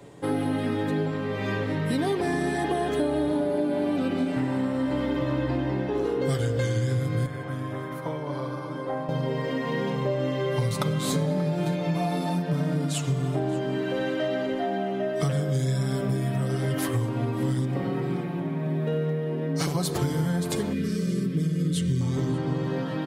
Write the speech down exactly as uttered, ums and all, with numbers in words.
was placed in me.